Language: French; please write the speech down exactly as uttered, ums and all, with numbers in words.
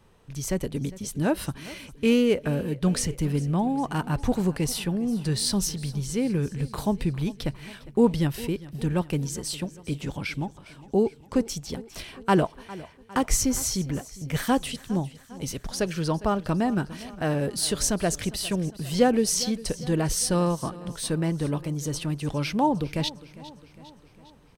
dix-sept à deux mille dix-neuf. Et euh, donc cet événement a, a pour vocation de sensibiliser le, le grand public aux bienfaits de l'organisation et du rangement au quotidien. Alors, accessible gratuitement, et c'est pour ça que je vous en parle quand même, euh, sur simple inscription via le site de la S O R, donc Semaine de l'organisation et du rangement, donc